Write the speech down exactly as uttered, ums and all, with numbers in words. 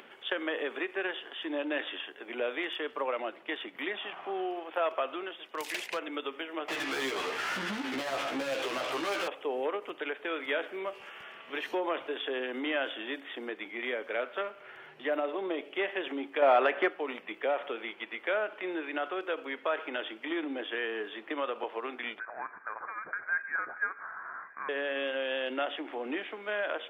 σε ευρύτερες συνενέσεις, δηλαδή σε προγραμματικές συγκλήσεις που θα απαντούν στις προκλήσεις που αντιμετωπίζουμε αυτή την περίοδο. Mm-hmm. Με, με τον αυτονόητο αυτό όρο, το τελευταίο διάστημα βρισκόμαστε σε μία συζήτηση με την κυρία Κράτσα για να δούμε και θεσμικά αλλά και πολιτικά, αυτοδιοικητικά, την δυνατότητα που υπάρχει να συγκλίνουμε σε ζητήματα που αφορούν τη λειτουργία. Ε, να συμφωνήσουμε